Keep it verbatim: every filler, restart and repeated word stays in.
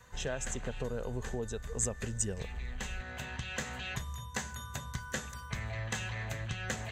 части, которые выходят за пределы.